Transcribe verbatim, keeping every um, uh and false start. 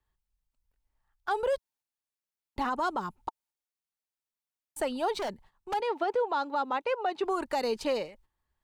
અમૃત ઢાબામાં સંયોજન મને વધુ માંગવા માટે મજબૂર કરે છે.